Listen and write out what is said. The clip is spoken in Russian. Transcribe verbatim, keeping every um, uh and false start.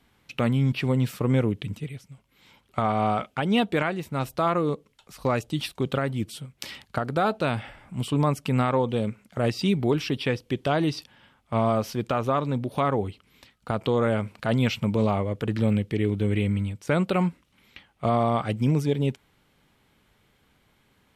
что они ничего не сформируют интересного. Они опирались на старую схоластическую традицию. Когда-то мусульманские народы России большая часть питались Светозарной Бухарой, которая, конечно, была в определенные периоды времени центром, одним из, вернее,